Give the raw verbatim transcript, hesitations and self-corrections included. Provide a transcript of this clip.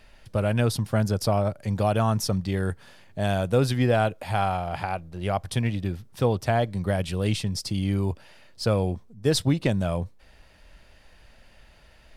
But I know some friends that saw and got on some deer. Uh, those of you that ha- had the opportunity to fill a tag, congratulations to you. So this weekend, though,